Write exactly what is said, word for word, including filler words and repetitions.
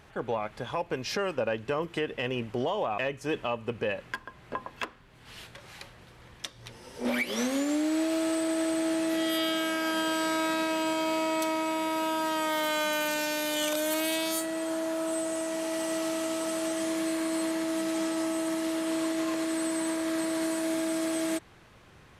block to help ensure that I don't get any blowout exit of the bit.